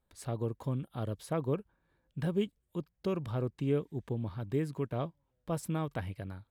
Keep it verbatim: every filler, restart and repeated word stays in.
ᱥᱟᱜᱚᱨ ᱠᱷᱚᱱ ᱟᱨᱚᱵᱽ ᱥᱟᱜᱚᱨ ᱫᱷᱟᱹᱵᱤᱡ ᱩᱛᱛᱚᱨ ᱵᱷᱟᱨᱚᱛᱤᱭᱚ ᱩᱯᱚᱢᱚᱦᱟᱫᱮᱥ ᱜᱚᱴᱟ ᱯᱟᱥᱱᱟᱣ ᱛᱟᱦᱮᱸᱠᱟᱱᱟ ᱾